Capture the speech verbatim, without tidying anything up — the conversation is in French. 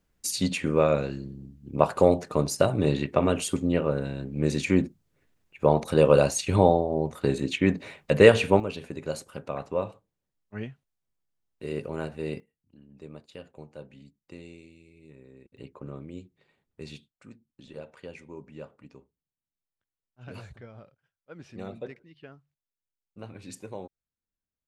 Si tu vois, euh, marquante comme ça, mais j'ai pas mal de souvenirs euh, de mes études. Tu vois, entre les relations, entre les études. Et d'ailleurs, tu vois, moi, j'ai fait des classes préparatoires Oui, et on avait des matières comptabilité, euh, économie, et j'ai tout, j'ai appris à jouer au billard plutôt. Tu ah vois? d'accord. Ouais, mais c'est Et une en bonne fait, technique, hein. non, mais justement.